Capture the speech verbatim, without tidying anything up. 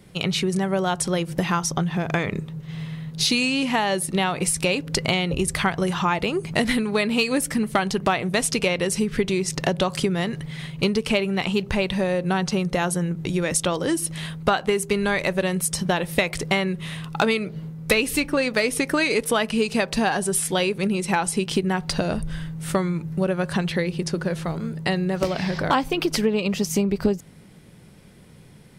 and she was never allowed to leave the house on her own. She has now escaped and is currently hiding. And then when he was confronted by investigators, he produced a document indicating that he'd paid her nineteen thousand U S dollars, but there's been no evidence to that effect. And I mean, basically, basically, it's like he kept her as a slave in his house. He kidnapped her from whatever country he took her from and never let her go. I think it's really interesting because